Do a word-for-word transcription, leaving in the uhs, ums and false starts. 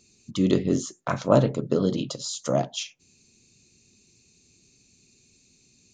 due to his athletic ability to stretch.